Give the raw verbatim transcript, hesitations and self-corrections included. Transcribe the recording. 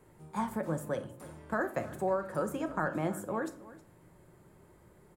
effortlessly. Perfect for cozy apartments or